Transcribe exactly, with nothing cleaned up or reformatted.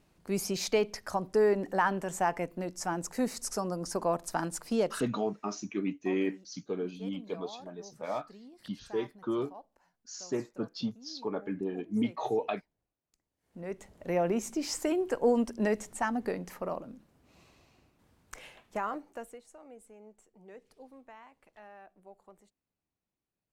Gewisse Städte, Kantone, Länder sagen nicht zwanzig fünfzig, sondern sogar zwanzig vierzig. Très grande insécurité psychologique, émotionnelle, et cetera, qui fait que ces petites, ce qu'on appelle des micro nicht realistisch sind und nicht zusammengehen vor allem. Ja, das ist so. Wir sind nicht auf dem Weg, äh, wo